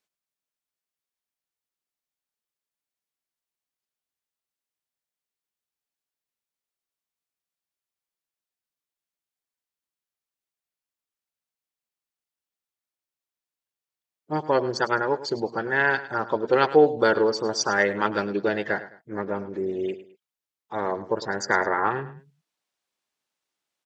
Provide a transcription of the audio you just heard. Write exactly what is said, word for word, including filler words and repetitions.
Oh, kalau misalkan aku kesibukannya, eh, kebetulan aku baru selesai magang juga nih Kak, magang di em, perusahaan sekarang.